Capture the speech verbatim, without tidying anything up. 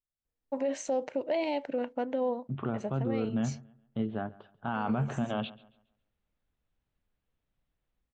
Conversou pro, é, pro Equador, Pro Equador, exatamente. né? Exato. Ah, bacana, Isso. eu acho.